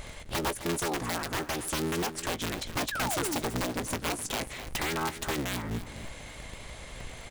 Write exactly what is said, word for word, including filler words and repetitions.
It was consoled, however, by seeing the next regiment, which consisted of natives of Ulster, turn off to a man.